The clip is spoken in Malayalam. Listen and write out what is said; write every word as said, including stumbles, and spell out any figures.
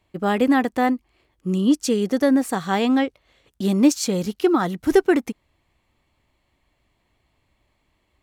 പരിപാടി നടത്താൻ നീ ചെയ്തുതന്ന സഹായങ്ങൾ എന്നെ ശരിക്കും അത്ഭുതപ്പെടുത്തി.